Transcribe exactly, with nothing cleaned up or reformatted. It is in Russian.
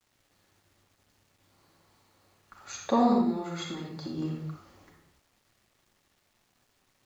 что можешь найти